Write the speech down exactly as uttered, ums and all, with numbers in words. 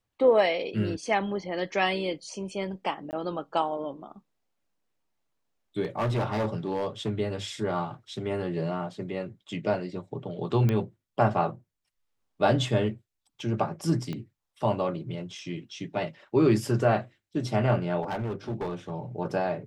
对，你嗯，现在目前的专业新鲜感没有那么高了吗？对，而且还有很多身边的事啊、身边的人啊、身边举办的一些活动，我都没有办法完全就是把自己放到里面去去扮演。我有一次在就前两年我还没有出国的时候，我在